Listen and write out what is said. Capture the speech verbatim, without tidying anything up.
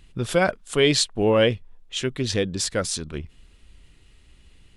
The fat-faced boy shook his head disgustedly.